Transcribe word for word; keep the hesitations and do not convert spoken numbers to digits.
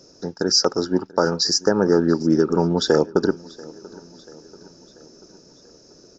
interessato a sviluppare un sistema di audioguide per un museo. Potrebbe